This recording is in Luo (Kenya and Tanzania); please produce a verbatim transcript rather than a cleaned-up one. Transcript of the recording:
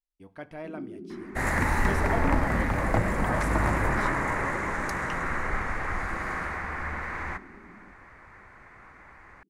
Yo kata hela mia chini. Kwa sababu